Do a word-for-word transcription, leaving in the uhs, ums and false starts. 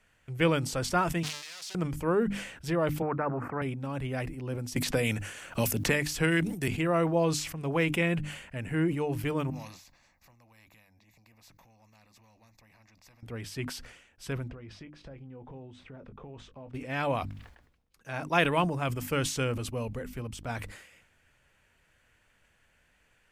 and villains. So start thinking, send them through zero four three three, nine eight, one one one six off the text who the hero was from the weekend and who your villain was from the weekend. You can give us a call on that as well, one three hundred, seven three six, seven three six, taking your calls throughout the course of the hour. Uh, later on, we'll have the first serve as well. Brett Phillips back